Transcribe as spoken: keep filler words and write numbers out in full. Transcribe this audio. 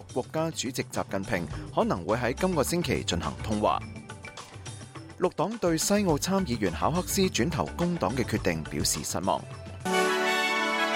國家主席習近平可能會喺今個星期進行通話。綠黨對西澳參議員考克斯轉投工黨嘅決定表示失望。